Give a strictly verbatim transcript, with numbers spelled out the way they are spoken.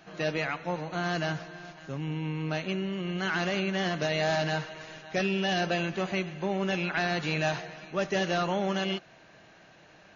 اتبع قرآنه ثم إن علينا بيانه كلا بل تحبون العاجلة وتذرون